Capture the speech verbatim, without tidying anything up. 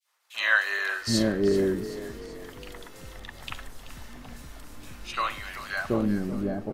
Here is, Here is showing you an example. Showing you an example.